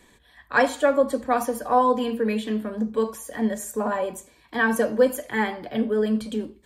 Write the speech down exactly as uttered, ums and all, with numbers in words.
I struggled to process all the information from the books and the slides, and I was at wit's end and willing to do